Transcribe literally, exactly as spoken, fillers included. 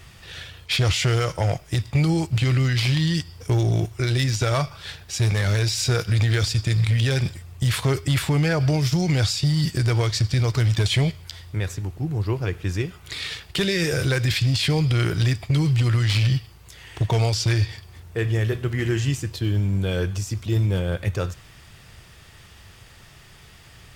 chercheur en ethnobiologie au L E S A, C N R S, l'Université de Guyane, Ifremer. Bonjour, merci d'avoir accepté notre invitation. Merci beaucoup, bonjour, avec plaisir. Quelle est la définition de l'ethnobiologie, pour commencer? Eh bien, l'ethnobiologie, c'est une euh, discipline euh, interdite